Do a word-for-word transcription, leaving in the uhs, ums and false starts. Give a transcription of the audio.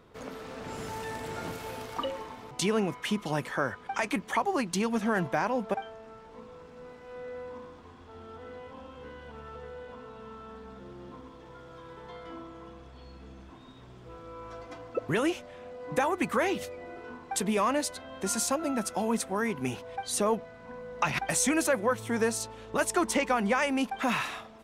Dealing with people like her. I could probably deal with her in battle, but... Really? That would be great. To be honest, this is something that's always worried me. So, I, as soon as I've worked through this, let's go take on Yae Miko.